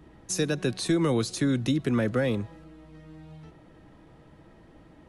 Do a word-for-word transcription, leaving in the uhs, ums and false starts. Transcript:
Said that the tumor was too deep in my brain.